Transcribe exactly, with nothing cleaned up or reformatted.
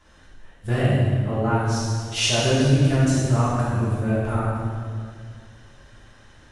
Then, alas, shadows began to darken over their path.